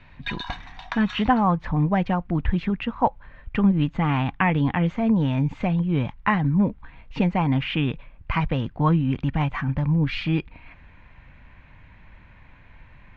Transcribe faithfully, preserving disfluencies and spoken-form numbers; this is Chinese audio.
那直到从外交部退休之后，终于在二零二三年三月按牧，现在呢是台北国语礼拜堂的牧师。